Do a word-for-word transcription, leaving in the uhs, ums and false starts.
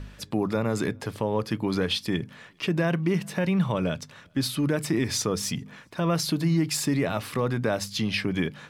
بردن از اتفاقات گذشته که در بهترین حالت به صورت احساسی توسط یک سری افراد دستچین شده